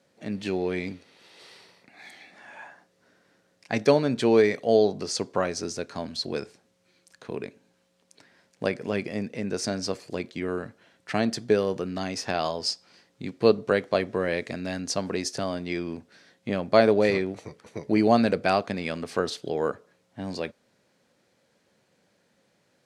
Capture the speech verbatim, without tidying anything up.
enjoy... I don't enjoy all the surprises that comes with coding. Like, like in, in the sense of like you're trying to build a nice house, you put brick by brick, and then somebody's telling you, you know, by the way, we wanted a balcony on the first floor. And I was like,